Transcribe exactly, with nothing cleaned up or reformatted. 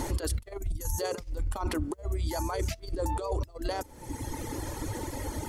as scary as that of the contrary. I might be the GOAT, no left.